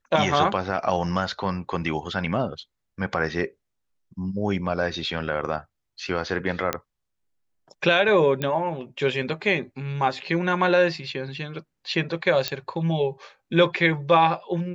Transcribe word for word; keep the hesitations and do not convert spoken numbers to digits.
Y eso Ajá. pasa aún más con, con dibujos animados. Me parece muy mala decisión, la verdad. Sí va a ser bien raro. Claro, no, yo siento que más que una mala decisión, siento, siento que va a ser como lo que va, un